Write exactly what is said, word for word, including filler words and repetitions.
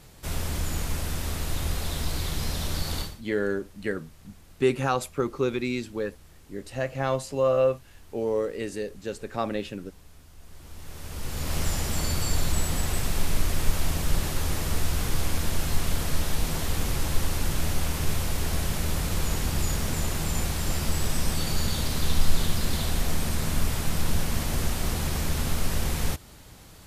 your your big house proclivities with your tech house love, or is it just a combination of the?